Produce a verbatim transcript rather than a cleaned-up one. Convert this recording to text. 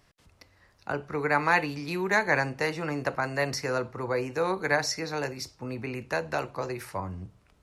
El programari lliure garanteix una independència del proveïdor gràcies a la disponibilitat del codi font.